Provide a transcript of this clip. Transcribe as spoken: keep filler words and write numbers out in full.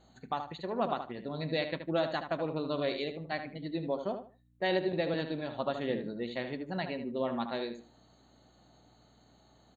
আজকে পাঁচ পৃষ্ঠা পড়বা পাঁচ পৃষ্ঠা, তোমার কিন্তু একটা পুরো চ্যাপ্টার পড়ে ফেলতে হবে এরকম টার্গেট নিয়ে যদি তুমি বসো তাহলে তুমি দেখো যে তুমি হতাশ হয়ে যাবে, যে শেষ হয়ে গেছে না, কিন্তু তোমার মাথা